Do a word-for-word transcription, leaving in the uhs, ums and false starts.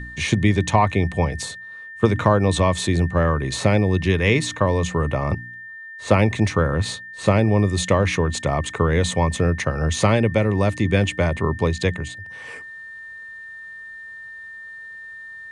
should be the talking points for the Cardinals' offseason priorities. Sign a legit ace, Carlos Rodon. Sign Contreras. Sign one of the star shortstops, Correa, Swanson, or Turner. Sign a better lefty bench bat to replace Dickerson.